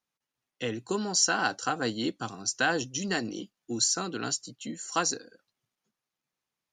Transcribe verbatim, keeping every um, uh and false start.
Elle commença à travailler par un stage d'une année au sein de l'Institut Fraser.